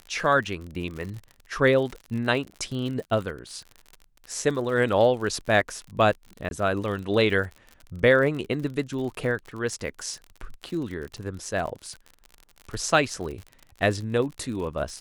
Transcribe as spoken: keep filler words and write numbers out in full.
charging demon trailed nineteen others, similar in all respects, but, as I learned later, bearing individual characteristics peculiar to themselves, precisely as no two of us